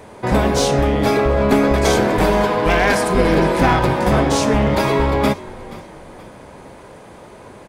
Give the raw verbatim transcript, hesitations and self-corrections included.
Country, last will come country.